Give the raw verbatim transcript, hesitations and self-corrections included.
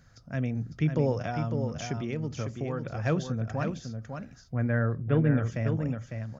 I mean, people I mean, people um, should be able to afford a house in their twenties when they're building their family. Building their family.